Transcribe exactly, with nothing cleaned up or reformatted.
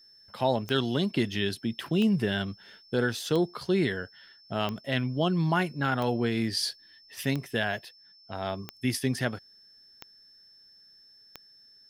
call them, they're linkages between them that are so clear. Um, and one might not always think that um, these things have a